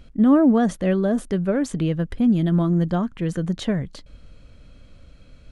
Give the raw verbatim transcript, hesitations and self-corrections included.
nor was there less diversity of opinion among the doctors of the church.